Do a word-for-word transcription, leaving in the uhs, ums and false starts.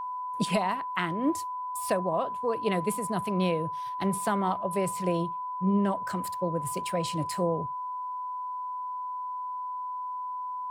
Yeah, and so what? Well, you know, this is nothing new. And some are obviously not comfortable with the situation at all.